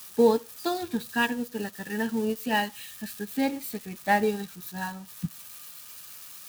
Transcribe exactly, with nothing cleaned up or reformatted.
Ocupó todos los cargos de la carrera judicial hasta ser secretario de juzgado.